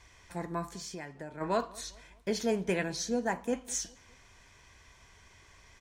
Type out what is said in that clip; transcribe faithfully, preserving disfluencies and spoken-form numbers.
La forma oficial de robots és la integració d'aquests